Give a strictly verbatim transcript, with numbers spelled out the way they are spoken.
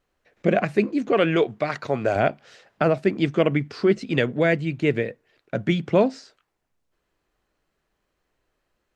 But I think you've got to look back on that, and I think you've got to be pretty, you know, where do you give it? A B plus?